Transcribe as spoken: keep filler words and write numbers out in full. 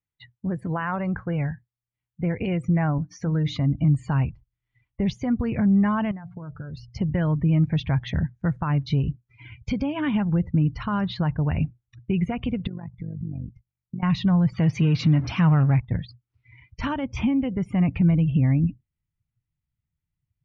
was loud and clear. There is no solution in sight. There simply are not enough workers to build the infrastructure for five G. Today I have with me Todd Schleckaway, the Executive Director of NATE, National Association of Tower Erectors. Todd attended the Senate committee hearing